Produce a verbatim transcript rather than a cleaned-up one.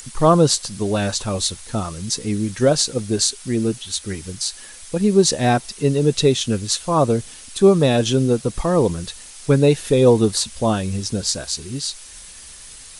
promised the last House of Commons a redress of this religious grievance, but he was apt, in imitation of his father, to imagine that the Parliament, when they failed of supplying his necessities,